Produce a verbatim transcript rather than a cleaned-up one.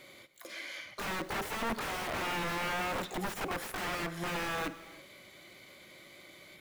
Piosenka rzeczywiście powstała w